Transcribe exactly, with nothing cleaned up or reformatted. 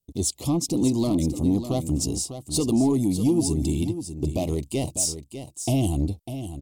is constantly learning from your preferences. So the more you use Indeed, the better it gets. And